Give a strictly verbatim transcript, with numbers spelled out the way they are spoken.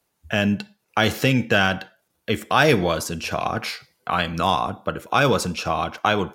And I think that if I was in charge, I'm not, but if I was in charge, I would